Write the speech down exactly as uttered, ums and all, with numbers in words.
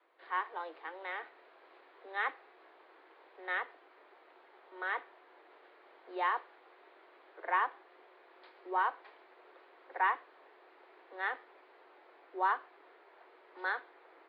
คะลองอีกครั้งนะงัดนัดมัดยับรับวับรัดงับวักมัก